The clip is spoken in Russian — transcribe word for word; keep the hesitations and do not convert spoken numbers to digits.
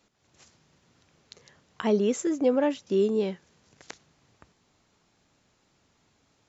алиса с днем рождения